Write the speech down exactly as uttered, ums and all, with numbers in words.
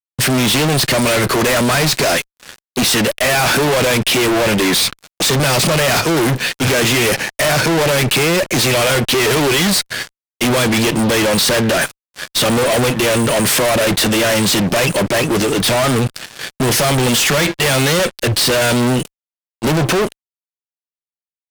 from New Zealand's coming over called Our Maize Guy. He said, Our Who, I don't care what it is. I said, no, it's not Our Who. He goes, yeah, Our Who, I don't care. He said, I don't care who it is. He won't be getting beat on Saturday. So I went down on Friday to the A N Z Bank. I banked with it at the time. And Northumberland Street down there. It's um, Liverpool.